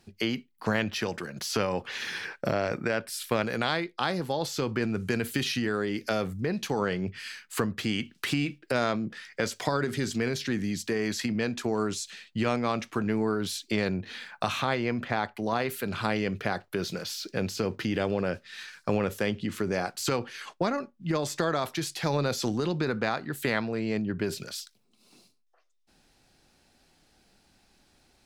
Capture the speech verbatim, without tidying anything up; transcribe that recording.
eight grandchildren. So uh, that's fun. And I, I have also been the beneficiary of mentoring from Pete. Pete, um, as part of his ministry these days, he mentors young entrepreneurs in a high-impact life and high-impact business. And so, Pete, I want to I want to thank you for that. So why don't y'all start off just telling us a little bit about your family and your business?